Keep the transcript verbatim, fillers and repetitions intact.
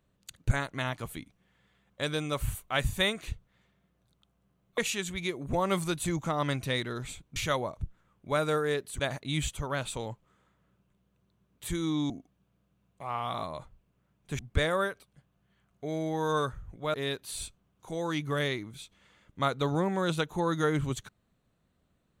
Pat McAfee. And then the f- I think wishes we get one of the two commentators show up, whether it's that used to wrestle to uh to Barrett or whether it's Corey Graves. My the rumor is that Corey Graves was